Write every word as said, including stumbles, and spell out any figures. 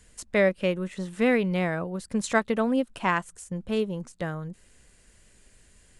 This barricade, which was very narrow, was constructed only of casks and paving stones.